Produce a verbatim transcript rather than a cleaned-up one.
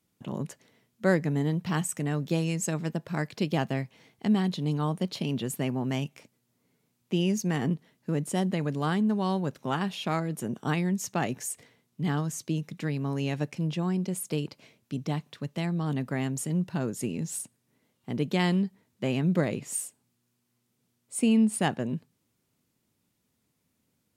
Bergman and Pasquino gaze over the park together, imagining all the changes they will make. These men, who had said they would line the wall with glass shards and iron spikes, now speak dreamily of a conjoined estate bedecked with their monograms in posies. And again they embrace. Scene seven.